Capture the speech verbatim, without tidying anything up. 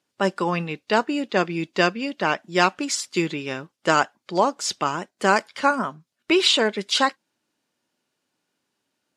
by going to w w w dot yappy studio dot blogspot dot com. Be sure to check